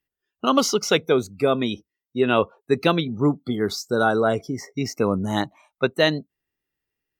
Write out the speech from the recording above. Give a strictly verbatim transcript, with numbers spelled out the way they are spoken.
It almost looks like those gummy, you know, the gummy root beers that I like. He's he's doing that. But then